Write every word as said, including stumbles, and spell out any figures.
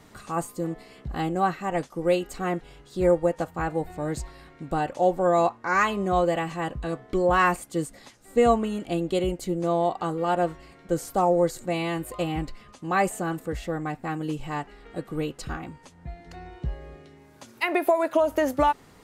costume. I know I had a great time here with the five oh first, but overall I know that I had a blast just filming and getting to know a lot of the Star Wars fans, and my son, for sure, my family had a great time. And before we close this vlog,